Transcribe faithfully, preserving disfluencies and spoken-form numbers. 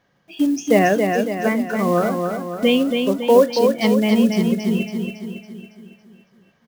Himself, Vancouver, playing for coaching and managing the team.